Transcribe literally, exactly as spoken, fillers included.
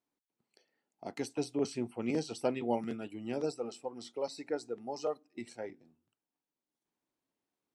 Aquestes dues simfonies estan igualment allunyades de les formes clàssiques de Mozart i Haydn.